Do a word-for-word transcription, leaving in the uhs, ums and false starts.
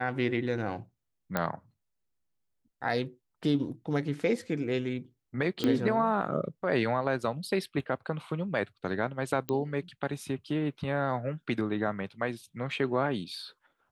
Na virilha, não. Não. Aí, que, como é que fez que ele ele Meio que deu lesionou? uma, aí, uma lesão, não sei explicar porque eu não fui no médico, tá ligado? Mas a dor meio que parecia que tinha rompido o ligamento, mas não chegou a isso.